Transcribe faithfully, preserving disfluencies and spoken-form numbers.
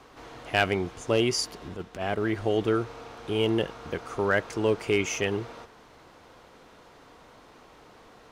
Having placed the battery holder in the correct location,